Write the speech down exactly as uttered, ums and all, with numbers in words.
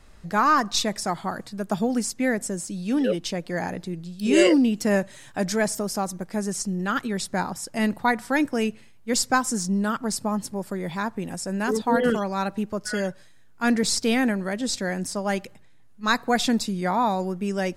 God checks our heart, that the Holy Spirit says, you need yep. to check your attitude. You yes. need to address those thoughts because it's not your spouse. And quite frankly, your spouse is not responsible for your happiness. And that's mm-hmm. hard for a lot of people to understand and register. And so like, my question to y'all would be like,